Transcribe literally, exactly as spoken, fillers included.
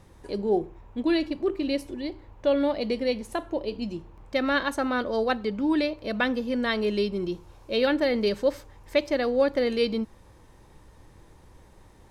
e goho nguleyki ɓurki lesɗude tolno e degré ji sappo e ɗiɗi tema asaman o wadde duule e bange hirnange leydi ndi e yontere nde fof feccere wotere leydi